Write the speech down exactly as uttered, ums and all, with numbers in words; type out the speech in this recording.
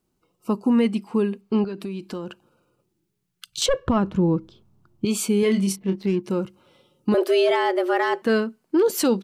făcu medicul îngăduitor. Ce patru ochi? Zise el disprețuitor. Mântuirea adevărată nu se